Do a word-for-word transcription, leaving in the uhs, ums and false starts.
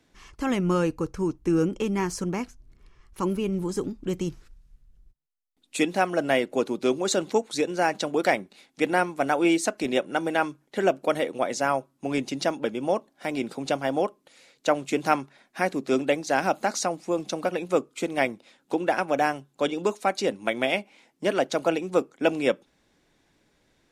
theo lời mời của Thủ tướng Erna Solberg. Phóng viên Vũ Dũng đưa tin. Chuyến thăm lần này của Thủ tướng Nguyễn Xuân Phúc diễn ra trong bối cảnh Việt Nam và Na Uy sắp kỷ niệm năm mươi năm thiết lập quan hệ ngoại giao một nghìn chín trăm bảy mươi mốt đến hai nghìn không trăm hai mươi mốt. Trong chuyến thăm, hai thủ tướng đánh giá hợp tác song phương trong các lĩnh vực chuyên ngành cũng đã và đang có những bước phát triển mạnh mẽ, nhất là trong các lĩnh vực lâm nghiệp.